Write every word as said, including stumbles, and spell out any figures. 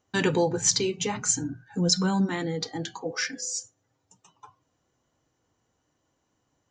Notable with Steve Jackson, who was well-mannered and cautious.